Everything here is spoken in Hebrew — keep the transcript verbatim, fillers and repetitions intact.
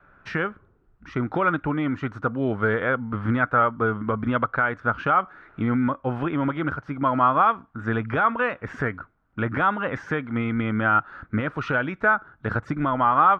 חושב שעם כל הנתונים שהצטברו ובבנייה בקיץ ועכשיו, אם הם מגיעים לחצי גמר מערב, זה לגמרי הישג. לגמרי הישג מאיפה שעלית לחצי גמר מערב,